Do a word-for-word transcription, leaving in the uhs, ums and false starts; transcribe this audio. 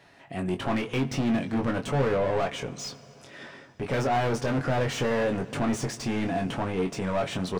and the twenty eighteen gubernatorial elections. Because Iowa's Democratic share in the twenty sixteen and twenty eighteen elections was